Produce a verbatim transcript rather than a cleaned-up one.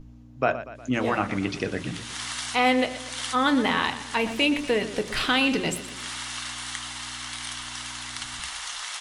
But, you know, yeah. we're not going to get together again. And on that, I think that the kindness